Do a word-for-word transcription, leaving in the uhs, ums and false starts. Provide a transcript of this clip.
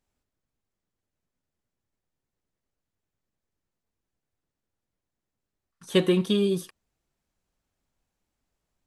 Você tem que.